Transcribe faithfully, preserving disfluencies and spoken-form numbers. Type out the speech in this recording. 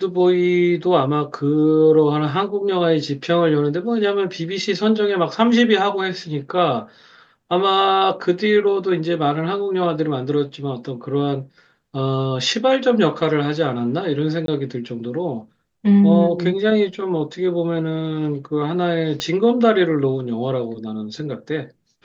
올드보이도 아마 그러한 한국 영화의 지평을 여는데 뭐냐면 비비씨 선정에 막 삼십 위 하고 했으니까 아마 그 뒤로도 이제 많은 한국 영화들이 만들었지만 어떤 그러한 어, 시발점 역할을 하지 않았나 이런 생각이 들 정도로 어, 음, 굉장히 좀 어떻게 보면은 그 하나의 징검다리를 놓은 영화라고 나는 생각돼.